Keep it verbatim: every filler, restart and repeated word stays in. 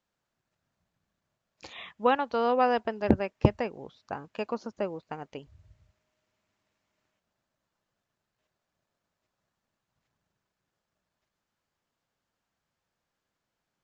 Bueno, todo va a depender de qué te gusta, qué cosas te gustan a ti.